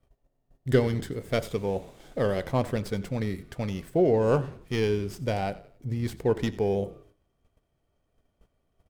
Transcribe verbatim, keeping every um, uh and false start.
going to a festival or a conference in twenty twenty-four is that these poor people